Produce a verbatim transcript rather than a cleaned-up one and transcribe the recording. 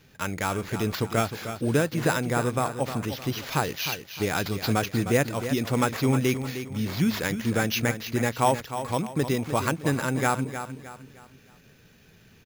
Angabe für den Zucker, oder diese Angabe war offensichtlich falsch. Wer also zum Beispiel Wert auf die Information legt, wie süß ein Glühwein schmeckt, den er kauft, kommt mit den vorhandenen Angaben